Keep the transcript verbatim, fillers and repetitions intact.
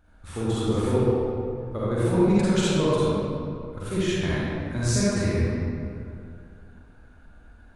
Falls to the floor, but before he touched the bottom, a fish came and said to him,